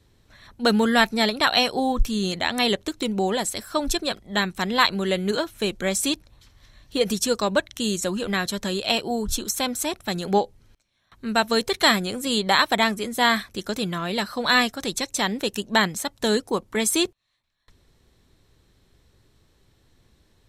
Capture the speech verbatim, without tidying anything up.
Bởi một loạt nhà lãnh đạo e u thì đã ngay lập tức tuyên bố là sẽ không chấp nhận đàm phán lại một lần nữa về Brexit. Hiện thì chưa có bất kỳ dấu hiệu nào cho thấy e u chịu xem xét và nhượng bộ. Và với tất cả những gì đã và đang diễn ra thì có thể nói là không ai có thể chắc chắn về kịch bản sắp tới của Brexit.